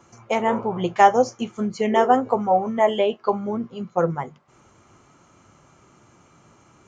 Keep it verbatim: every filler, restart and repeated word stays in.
Eran publicados y funcionaban como una ley común informal.